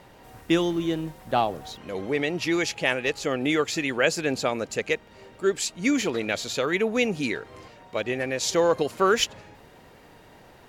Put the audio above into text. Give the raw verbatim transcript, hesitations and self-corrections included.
billion dollars. No women, Jewish candidates, or New York City residents on the ticket, groups usually necessary to win here. But in an historical first,